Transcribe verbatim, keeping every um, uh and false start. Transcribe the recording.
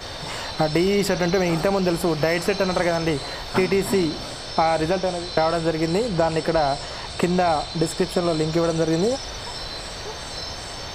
D set అంటే మీకు ఇంతకుముందు తెలుసు డైట్ సెట్ అంటారు కదండి, టీటీసీ ఆ రిజల్ట్ అనేది రావడం జరిగింది. దాన్ని ఇక్కడ కింద డిస్క్రిప్షన్లో లింక్ ఇవ్వడం జరిగింది.